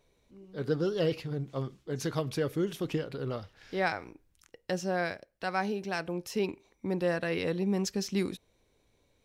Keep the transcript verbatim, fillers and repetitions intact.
Mm. Det ved jeg ikke, men om man så kom til at føles forkert, eller? Ja, altså, der var helt klart nogle ting, men det er der i alle menneskers liv.